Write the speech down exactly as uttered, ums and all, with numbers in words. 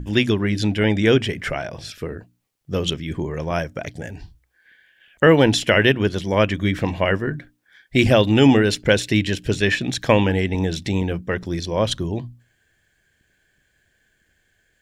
legal reason during the O J trials, for those of you who were alive back then. Irwin started with his law degree from Harvard. He held numerous prestigious positions, culminating as dean of Berkeley's law school.